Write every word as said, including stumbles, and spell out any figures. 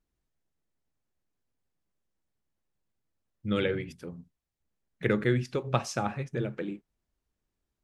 No la he visto. Creo que he visto pasajes de la película.